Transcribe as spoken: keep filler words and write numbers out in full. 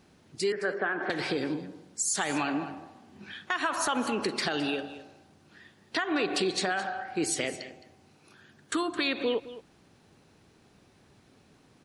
Jesus answered him, Simon, I have something to tell you. Tell me, teacher, he said. Two people